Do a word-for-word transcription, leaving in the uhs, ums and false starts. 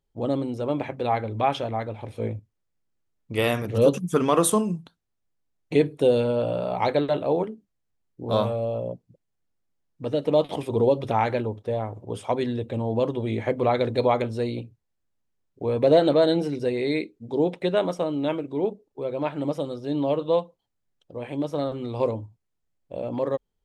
وانا من زمان بحب العجل، بعشق العجل حرفيا. جامد، الرياضة. بتطلع في الماراثون؟ جبت آه، عجلة الاول، اه. وبدأت بقى ادخل في جروبات بتاع عجل وبتاع، واصحابي اللي كانوا برضو بيحبوا العجل جابوا عجل زيي. وبدأنا بقى ننزل زي ايه جروب كده، مثلا نعمل جروب، ويا جماعة احنا مثلا نازلين النهارده رايحين مثلا الهرم، آه، مرة